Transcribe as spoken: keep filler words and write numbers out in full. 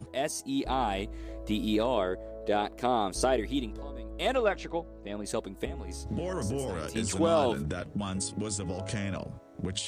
S E I D E R dot com. Cider Heating, Plumbing, and Electrical. Families helping families. Bora Bora is an island that once was a volcano, which